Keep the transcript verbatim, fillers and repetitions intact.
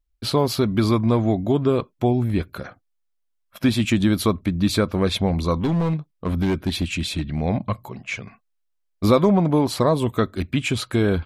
писался без одного года полвека. В тысяча девятьсот пятьдесят восьмом задуман, в две тысячи седьмом окончен. Задуман был сразу как эпическое